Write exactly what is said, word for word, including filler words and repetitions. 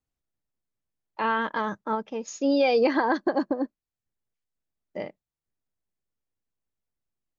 啊啊，OK，新叶一样。对，